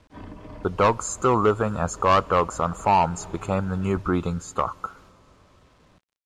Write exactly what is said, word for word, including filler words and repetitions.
The dogs still living as guard dogs on farms became the new breeding stock.